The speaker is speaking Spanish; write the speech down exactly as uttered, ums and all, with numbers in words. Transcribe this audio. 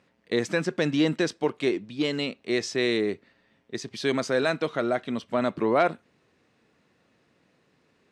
Esténse pendientes porque viene ese, ese episodio más adelante. Ojalá que nos puedan aprobar.